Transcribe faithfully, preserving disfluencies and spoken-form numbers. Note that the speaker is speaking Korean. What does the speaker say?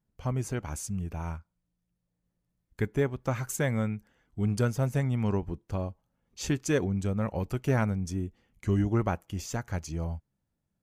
퍼밋을 받습니다. 그때부터 학생은 운전 선생님으로부터 실제 운전을 어떻게 하는지 교육을 받기 시작하지요.